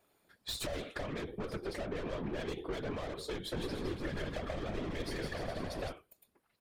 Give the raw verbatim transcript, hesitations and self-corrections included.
Strike-Kambi mõtetes läbi oma mineviku ja tema arvates võib sellisel juhul tagada inimesi ja kahtlemist teha.